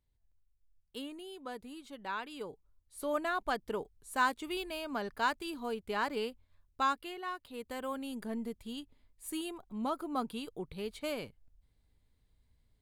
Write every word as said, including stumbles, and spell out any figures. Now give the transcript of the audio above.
એની બધી જ ડાળીઓ, સોનાપત્રો સાચવીને મલકાતી હોય ત્યારે, પાકેલા ખેતરોની ગંધથી સીમ મઘમઘી ઊઠે છે.